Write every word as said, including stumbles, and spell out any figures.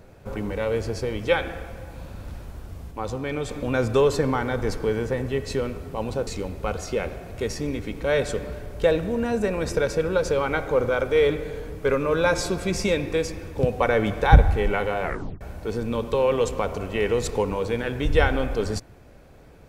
Por primera vez es sevillano. Más o menos unas dos semanas después de esa inyección vamos a acción parcial. ¿Qué significa eso? Que algunas de nuestras células se van a acordar de él, pero no las suficientes como para evitar que él haga daño. Entonces no todos los patrulleros conocen al villano, entonces